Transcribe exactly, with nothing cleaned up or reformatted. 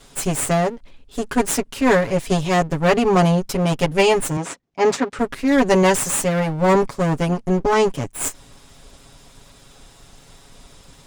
he said, he could secure if he had the ready money to make advances and to procure the necessary warm clothing and blankets.